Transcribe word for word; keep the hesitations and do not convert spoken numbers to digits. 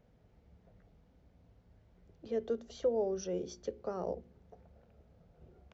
Я тут все уже истекал.